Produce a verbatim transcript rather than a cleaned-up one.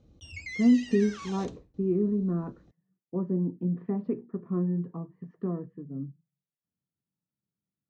Guernsey, like the early Marx, was an emphatic proponent of historicism.